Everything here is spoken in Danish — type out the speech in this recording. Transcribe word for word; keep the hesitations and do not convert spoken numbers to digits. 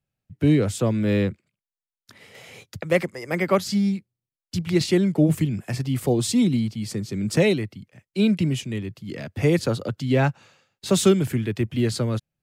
bøger, som... Øh, man kan godt sige, de bliver sjældent gode film. Altså, de er forudsigelige, de er sentimentale, de er endimensionelle, de er patos, og de er så sødmefyldte, at det bliver som at